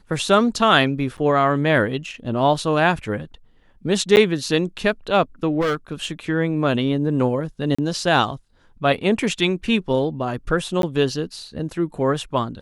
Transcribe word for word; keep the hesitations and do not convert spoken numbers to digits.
For some time before our marriage, and also after it, Miss Davidson kept up the work of securing money in the North and in the South by interesting people by personal visits and through correspondence.